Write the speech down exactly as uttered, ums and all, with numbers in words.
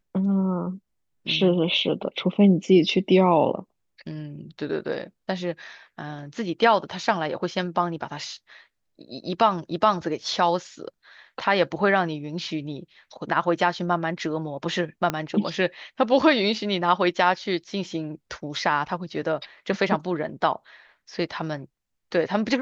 嗯，是嗯的，是的，除非你自己去钓了。嗯，对对对，但是嗯、自己钓的，他上来也会先帮你把它是一一棒一棒子给敲死，他也不会让你允许你回拿回家去慢慢折磨，不是慢慢折磨，是他不会允许你拿回家去进行屠杀，他会觉得这非常不人道，所以他们对他们就